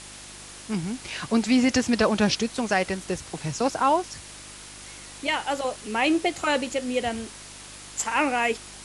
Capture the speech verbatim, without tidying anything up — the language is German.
Mhm. Und wie sieht es mit der Unterstützung seitens des Professors aus? Ja, also mein Betreuer bietet mir dann zahlreich